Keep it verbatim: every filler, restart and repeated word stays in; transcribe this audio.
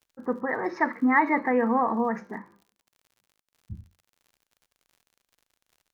Утопилися в князя та його гостя.